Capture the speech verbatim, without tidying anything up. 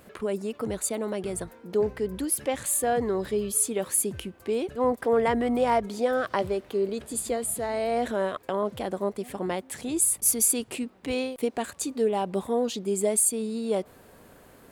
employé commercial en magasin. Donc douze personnes ont réussi leur C Q P. Donc on l'a mené à bien avec Laetitia Saer, encadrante et formatrice. Ce C Q P fait partie de la branche des A C I